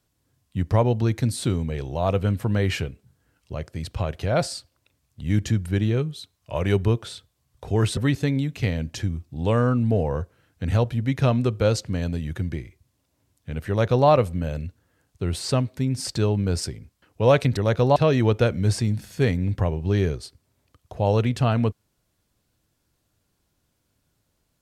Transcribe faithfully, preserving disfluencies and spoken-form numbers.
You probably consume a lot of information, like these podcasts, YouTube videos, audiobooks, course, everything you can to learn more and help you become the best man that you can be. And if you're like a lot of men, there's something still missing. Well, I can like a lot tell you what that missing thing probably is. Quality time with